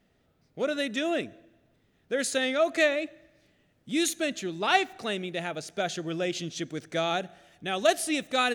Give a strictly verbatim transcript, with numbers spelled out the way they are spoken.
What are they doing? They're saying, okay, you spent your life claiming to have a special relationship with God. Now let's see if God